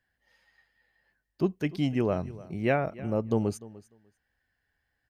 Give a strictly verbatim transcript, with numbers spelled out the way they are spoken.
Тут такие дела. Я на одном из